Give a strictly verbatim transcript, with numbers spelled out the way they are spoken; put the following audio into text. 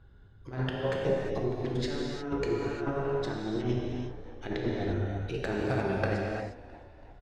Matoke kun cam ma kimaro camone atera i Kampala kany.